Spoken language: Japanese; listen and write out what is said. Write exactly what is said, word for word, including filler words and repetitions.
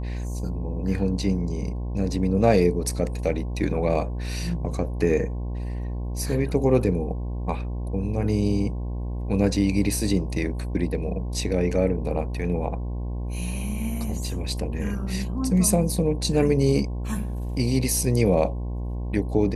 その日本人に馴染みのない英語を使ってたりっていうのが分かって、そういうところでも、あ、こんなに同じイギリス人っていうくくりでも違いがあるんだなっていうのはへえ、感じそましたね。あー日つ本と、みさん、そのちなはい、みにはい。イギリスには旅行で